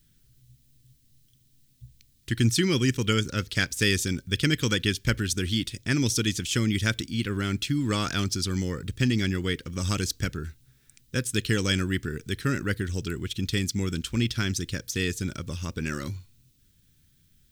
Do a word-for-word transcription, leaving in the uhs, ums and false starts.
To consume a lethal dose of capsaicin, the chemical that gives peppers their heat, animal studies have shown you'd have to eat around two raw ounces or more, depending on your weight, of the hottest pepper. That's the Carolina Reaper, the current record holder, which contains more than twenty times the capsaicin of the habanero.